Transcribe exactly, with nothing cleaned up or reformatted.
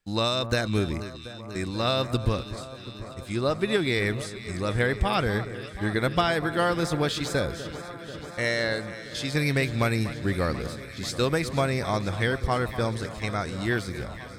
love that movie. They love the books. If you love video games, you love Harry Potter, you're going to buy it regardless of what she says. And she's going to make money regardless. She still makes money on the Harry Potter films that came out years ago.